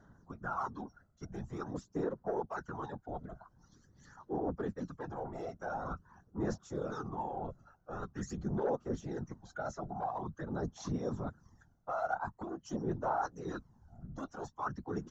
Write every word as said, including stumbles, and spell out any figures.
cuidado que devemos ter com o patrimônio público. O prefeito Pedro Almeida, neste ano, designou que a gente buscasse alguma alternativa para a continuidade do transporte coletivo.